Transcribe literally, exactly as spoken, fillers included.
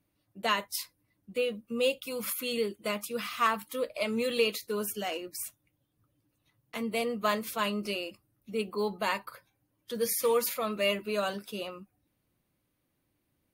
that they make you feel that you have to emulate those lives. And then one fine day, they go back to the source from where we all came.